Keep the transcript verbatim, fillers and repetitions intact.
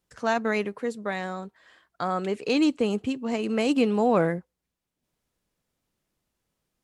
collaborator Chris Brown. Um, if anything, people hate Megan more.